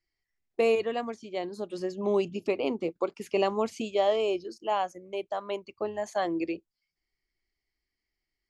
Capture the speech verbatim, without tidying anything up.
pero la morcilla de nosotros es muy diferente, porque es que la morcilla de ellos la hacen netamente con la sangre